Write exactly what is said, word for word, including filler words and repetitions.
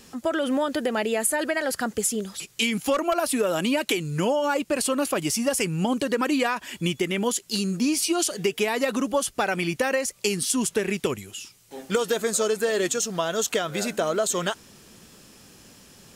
Por los montes de María, salven a los campesinos. Informo a la ciudadanía que no hay personas fallecidas en Montes de María, ni tenemos indicios de que haya grupos paramilitares en sus territorios. Los defensores de derechos humanos que han visitado la zona